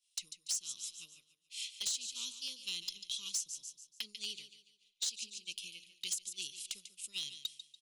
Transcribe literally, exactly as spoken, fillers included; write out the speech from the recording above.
to herself, however, that she thought the event impossible, and later she communicated her disbelief to her friend.